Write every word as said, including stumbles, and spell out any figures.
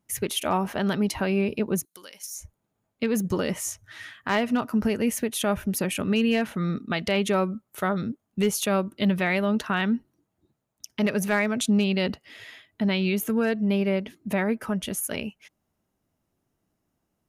switched off, and let me tell you, it was bliss. It was bliss. I have not completely switched off from social media, from my day job, from this job in a very long time, and it was very much needed, and I use the word needed very consciously.